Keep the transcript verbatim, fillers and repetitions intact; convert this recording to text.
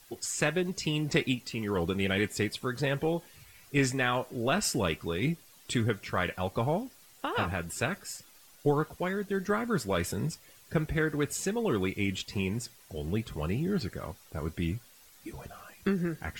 seventeen to eighteen year old in the United States, for example, is now less likely to have tried alcohol, oh. have had sex, or acquired their driver's license compared with similarly aged teens only twenty years ago. That would be you and I. Mm-hmm. Actually.